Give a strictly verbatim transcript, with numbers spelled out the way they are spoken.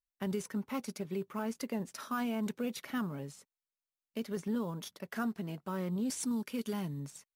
and is competitively priced against high-end bridge cameras. It was launched accompanied by a new small kit lens,